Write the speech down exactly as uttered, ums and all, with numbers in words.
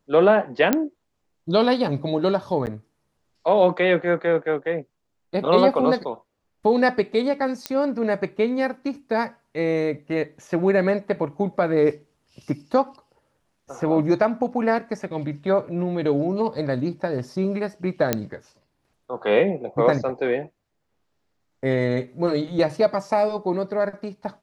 ¿Lola Jan? Lola Jan, como Lola joven. Oh, ok, ok, ok, ok, ok. E- No, no la Ella fue una, conozco. fue una pequeña canción de una pequeña artista eh, que seguramente por culpa de TikTok se Ajá. volvió tan popular que se convirtió número uno en la lista de singles británicas. Ok, le fue británicas. bastante bien. Eh, bueno, y, y así ha pasado con otros artistas